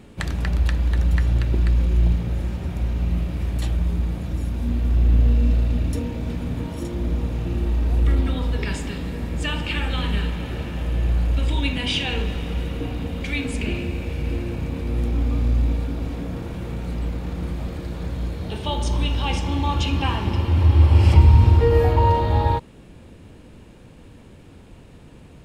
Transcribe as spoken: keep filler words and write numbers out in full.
From North Augusta, South Carolina, performing their show, Dreamscape. The Falls Creek High School Marching Band.